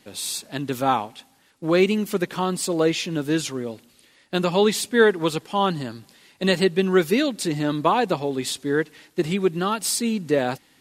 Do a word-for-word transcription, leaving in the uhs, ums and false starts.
and devout, waiting for the consolation of Israel. And the Holy Spirit was upon him, and it had been revealed to him by the Holy Spirit that he would not see death